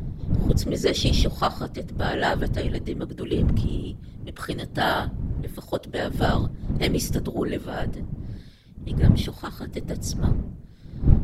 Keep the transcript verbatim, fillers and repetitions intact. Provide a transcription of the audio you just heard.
חוץ מזה שהיא שוכחת את בעלה ואת הילדים הגדולים, כי מבחינתה, לפחות בעבר, הם הסתדרו לבד. היא גם שוכחת את עצמה.